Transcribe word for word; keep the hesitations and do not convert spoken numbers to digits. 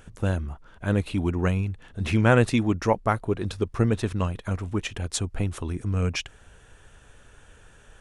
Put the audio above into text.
them, anarchy would reign, and humanity would drop backward into the primitive night out of which it had so painfully emerged.